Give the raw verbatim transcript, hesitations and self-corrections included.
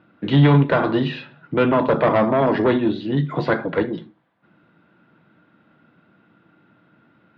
Guillaume Tardif, menant apparemment joyeuse vie en sa compagnie.